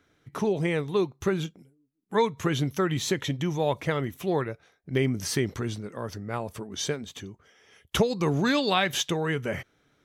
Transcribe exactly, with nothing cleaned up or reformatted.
Cool Hand Luke prison, Road Prison thirty-six in Duval County, Florida, the name of the same prison that Arthur Malafert was sentenced to, told the real-life story of the